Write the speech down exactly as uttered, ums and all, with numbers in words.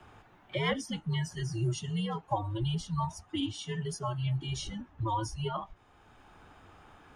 Air sickness is usually a combination of spatial disorientation, nausea,